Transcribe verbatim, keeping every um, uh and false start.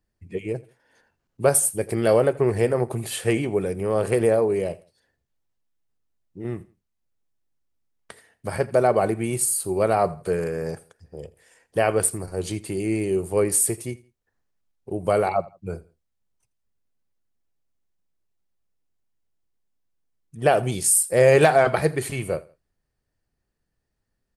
هدية. بس لكن لو انا كنت هنا ما كنتش هجيبه لان هو غالي قوي يعني. مم. بحب العب عليه بيس وبلعب آه، آه، لعبة اسمها جي تي اي فويس سيتي. وبلعب. لا بيس، آه لا بحب فيفا.